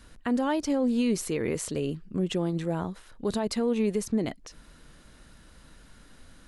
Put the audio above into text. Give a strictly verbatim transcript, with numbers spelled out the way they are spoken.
"And I tell you seriously," rejoined Ralph, "what I told you this minute."